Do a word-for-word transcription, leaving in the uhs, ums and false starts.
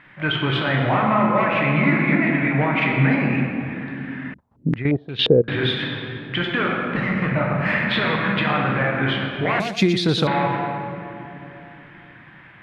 Jesus was saying, why am I washing you? You need to be washing me. Jesus said, just, just do it. You know? So John the Baptist washed Jesus off.